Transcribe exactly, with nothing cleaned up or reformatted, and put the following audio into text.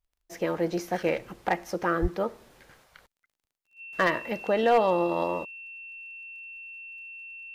che è un regista che apprezzo tanto, eh, e quello